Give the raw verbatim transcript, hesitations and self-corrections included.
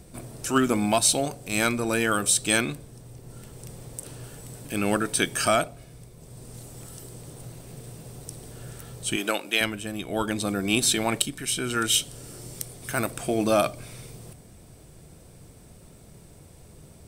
through the muscle and the layer of skin in order to cut, so you don't damage any organs underneath. So you want to keep your scissors kind of pulled up.